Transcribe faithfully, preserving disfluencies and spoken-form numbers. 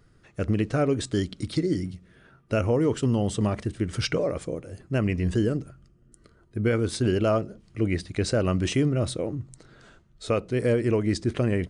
Att militär logistik i krig, där har du också någon som aktivt vill förstöra för dig, nämligen din fiende. Det behöver civila logistiker sällan bekymra sig om. Så att det är, i logistisk planering